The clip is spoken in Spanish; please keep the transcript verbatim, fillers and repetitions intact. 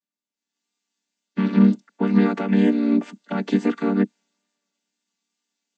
Pues nada, también aquí cerca de